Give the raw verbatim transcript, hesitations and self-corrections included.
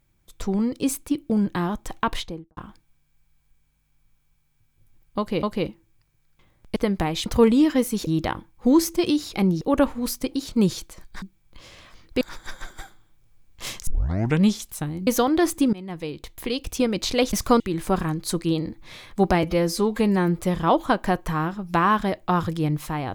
Tun ist die Unart abstellbar. Okay, okay. Mit dem Beispiel kontrolliere sich jeder. Huste ich ein oder huste ich nicht? Oder nicht sein. Besonders die Männerwelt pflegt hier mit schlechtes Konspiel voranzugehen, wobei der sogenannte Raucherkatar wahre Orgien feiert.